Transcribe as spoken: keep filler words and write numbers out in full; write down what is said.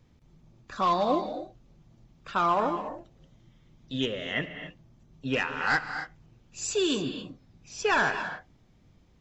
头头，眼眼儿，信信儿，